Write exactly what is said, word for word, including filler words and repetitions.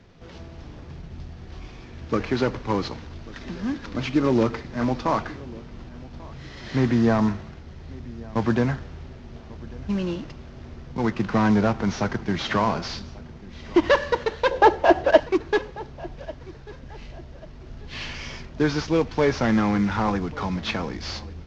Look, here's our proposal. Mm-hmm. Why don't you give it a look, and we'll talk. Maybe, um, over dinner? You mean eat? Well, we could grind it up and suck it through straws. There's this little place I know in Hollywood called Michelli's.